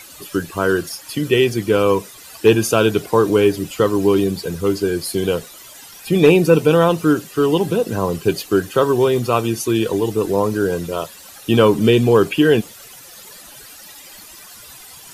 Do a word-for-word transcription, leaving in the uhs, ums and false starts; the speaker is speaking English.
Pittsburgh Pirates. Two days ago, they decided to part ways with Trevor Williams and Jose Osuna. Two names that have been around for, for a little bit now in Pittsburgh. Trevor Williams, obviously, a little bit longer and, uh, you know, made more appearance.